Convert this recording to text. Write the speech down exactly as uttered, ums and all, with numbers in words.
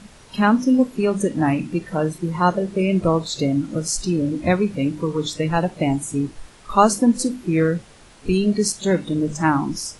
camped in the fields at night because the habit they indulged in of stealing everything for which they had a fancy caused them to fear being disturbed in the towns.